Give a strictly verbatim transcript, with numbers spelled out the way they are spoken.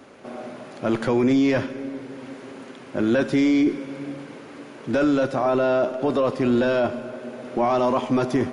الكونية التي دلت على قدرة الله وعلى رحمته